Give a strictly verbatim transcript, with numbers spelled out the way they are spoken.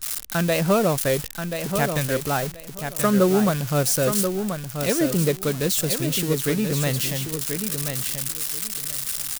And I heard of it, and I the captain it. replied, the captain from the replied, woman herself. From the woman herself. Everything that could distress me, she was ready to mention. She was ready to mention.